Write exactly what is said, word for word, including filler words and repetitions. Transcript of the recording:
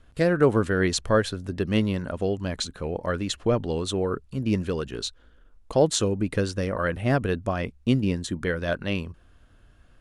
Scattered over various parts of the Dominion of Old Mexico are these pueblos, or Indian villages, called so because they are inhabited by Indians who bear that name.